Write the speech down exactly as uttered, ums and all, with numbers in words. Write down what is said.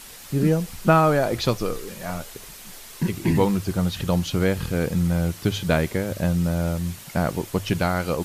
Julian? Nou ja, ik zat... Uh, ja, ik, ik woon natuurlijk aan de Schiedamse weg uh, in uh, Tussendijken. En uh, ja, wat je daar uh, ook